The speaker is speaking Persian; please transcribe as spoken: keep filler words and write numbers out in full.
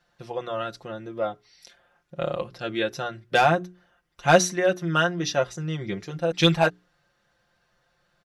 اتفاق ناراحت کننده و طبیعتاً بد، تسلیت من به شخصه نمیگم، چون ت... چون ت...